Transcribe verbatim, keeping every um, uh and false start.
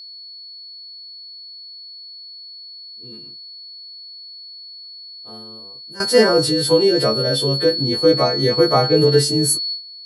嗯，呃，那这样其实从另一个角度来说，跟你会把也会把更多的心思